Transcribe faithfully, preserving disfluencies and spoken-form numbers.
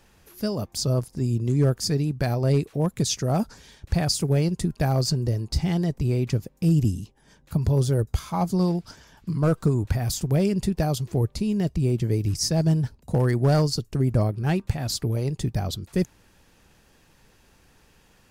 Phillips of the New York City Ballet Orchestra passed away in two thousand ten at the age of eighty. Composer Pavel Murku passed away in two thousand fourteen at the age of eighty-seven. Corey Wells of Three Dog Night passed away in two thousand fifteen.